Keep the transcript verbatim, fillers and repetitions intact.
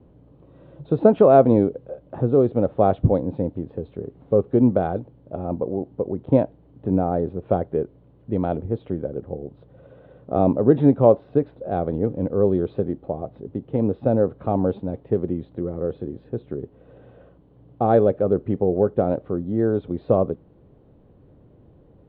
So Central Avenue has always been a flashpoint in Saint Pete's history, both good and bad, um, but, w but we can't deny is the fact that the amount of history that it holds. Um, originally called Sixth Avenue in earlier city plots, it became the center of commerce and activities throughout our city's history. I, like other people, worked on it for years. We saw the